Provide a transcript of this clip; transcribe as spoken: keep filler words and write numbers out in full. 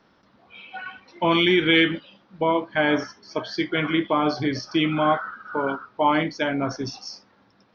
Only Reibach has subsequently passed his team mark for points and assists.